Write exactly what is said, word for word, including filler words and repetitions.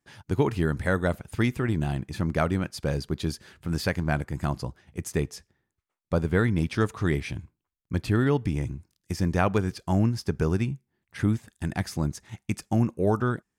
The quote here in paragraph three thirty-nine is from Gaudium et Spes, which is from the Second Vatican Council. It states, "By the very nature of creation, material being is endowed with its own stability, truth, and excellence, its own order